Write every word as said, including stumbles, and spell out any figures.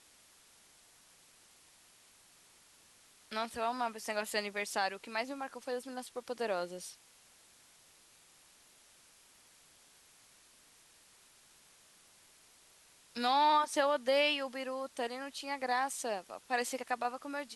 Nossa, eu amava esse negócio de aniversário. O que mais me marcou foi as meninas superpoderosas. Nossa, eu odeio o Biruta. Ele não tinha graça. Parecia que acabava com o meu